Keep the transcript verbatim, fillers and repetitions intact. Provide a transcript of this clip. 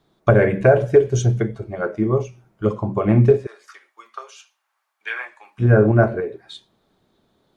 Para evitar ciertos efectos negativos, los componentes del circuitos deben cumplir algunas reglas.